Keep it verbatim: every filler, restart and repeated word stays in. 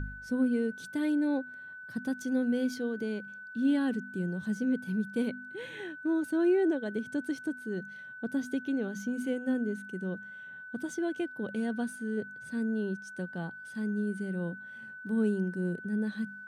そういう機体の形の名称で イーアール っていうのを初めて見て、もうそういうのがね一つ一つ私的には新鮮なんですけど、私は結構エアバスさんにーいちとかさんにーゼロ、ボーイングななはち